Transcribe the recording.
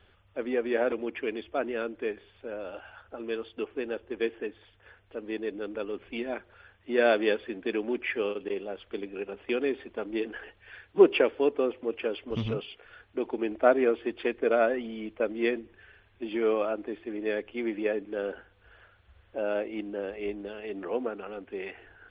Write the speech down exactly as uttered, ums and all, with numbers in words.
había viajado mucho en España antes, uh, al menos docenas de veces, también en Andalucía. Ya había sentido mucho de las peregrinaciones y también muchas fotos, muchos, muchos uh-huh. documentarios, etcétera. Y también yo antes de venir aquí vivía en, uh, uh, en, uh, en, uh, en Roma durante